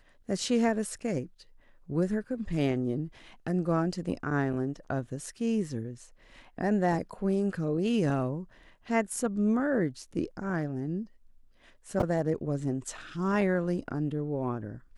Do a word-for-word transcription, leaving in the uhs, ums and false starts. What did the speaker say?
that she had escaped with her companion and gone to the island of the Skeezers, and that Queen Coo ee oh had submerged the island so that it was entirely underwater.